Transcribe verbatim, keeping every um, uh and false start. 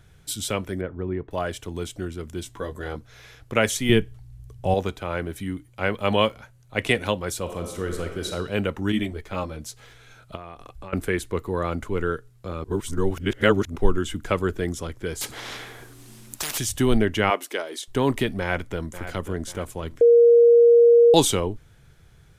This is something that really applies to listeners of this program, but I see it all the time. If you, I'm, I'm a, I can't help myself on stories like this. I end up reading the comments uh, on Facebook or on Twitter. Uh, reporters who cover things like this. They're just doing their jobs, guys. Don't get mad at them for covering stuff like this. Also,